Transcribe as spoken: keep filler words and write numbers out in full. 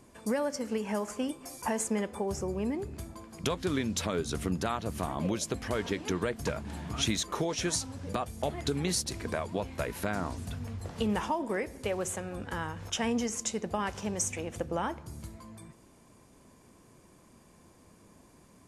Relatively healthy postmenopausal women. Doctor Lynn Tozer from Data Farm was the project director. She's cautious but optimistic about what they found. In the whole group, there were some uh, changes to the biochemistry of the blood.